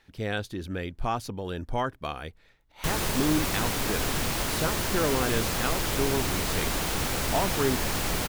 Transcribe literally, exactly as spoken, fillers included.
Cast is made possible in part by Half Moon Outfitters, South Carolina's outdoor retailer, offering